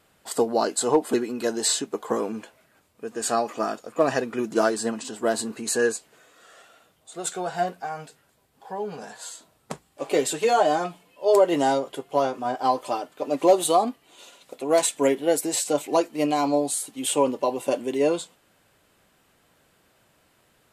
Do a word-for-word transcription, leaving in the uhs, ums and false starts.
of the white, so hopefully we can get this super chromed with this Alclad. I've gone ahead and glued the eyes in, which is just resin pieces. So let's go ahead and chrome this. Okay, so here I am, all ready now to apply my Alclad. Got my gloves on, got the respirator. There's this stuff like the enamels that you saw in the Boba Fett videos.